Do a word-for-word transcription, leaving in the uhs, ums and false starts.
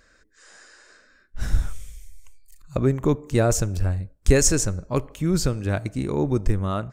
اب ان کو کیا سمجھائیں, کیسے سمجھائیں اور کیوں سمجھائیں کہ او بدھیمان